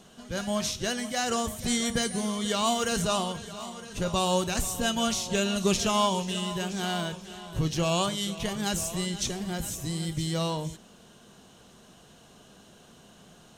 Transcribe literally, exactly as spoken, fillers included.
به مشکل گرفتی بگو یا رضا که با دست مشکل گشا میدهد. کجایی که هستی چه هستی بیا